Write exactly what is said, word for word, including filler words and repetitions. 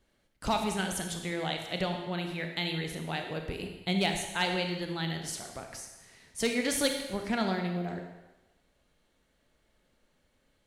Coffee's not essential to your life. I don't want to hear any reason why it would be. And yes, I waited in line at a Starbucks. So you're just like, we're kind of learning what our